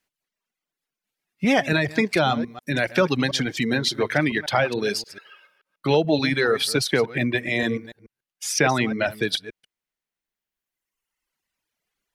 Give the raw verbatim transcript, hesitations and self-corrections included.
Yeah, and I think, um, and I failed to mention a few minutes ago, kind of your title is Global Leader of Cisco End-to-End Selling Methods.